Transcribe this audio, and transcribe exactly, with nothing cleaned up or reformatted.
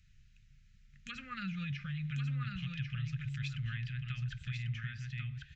wasn't one that was really training, but it wasn't one that was really training. I was looking for stories, and I thought it was quite interesting.